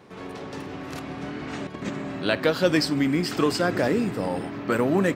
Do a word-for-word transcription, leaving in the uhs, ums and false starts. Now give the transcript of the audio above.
La caja de suministros ha caído, pero un